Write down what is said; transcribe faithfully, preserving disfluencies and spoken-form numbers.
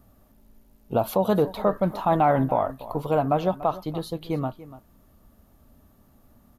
La forêt de Turpentine Iron Bark couvrait la majeure partie de ce qui est maintenant.